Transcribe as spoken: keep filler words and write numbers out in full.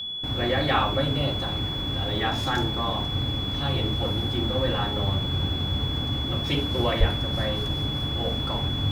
ระยะยาวไม่แน่ใจแต่ระยะสั้นก็ถ้าเห็นผลจริงๆก็เวลานอนแล้วพลิกตัวอยากจะไปโอบกอด